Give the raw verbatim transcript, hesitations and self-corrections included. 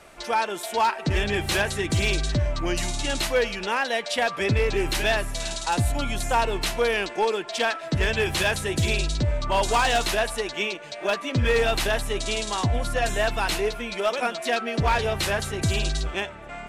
Try to swat, then invest again. When you can pray, you not let chat, then it invest. As soon you start to pray and go to chat, then invest again. But why invest again? What the may invest again? My own self, I live in you. Can't tell me why invest again.